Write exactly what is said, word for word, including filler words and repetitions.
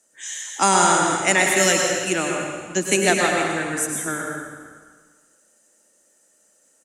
Um, and I feel like, you know, the thing that brought me to her was her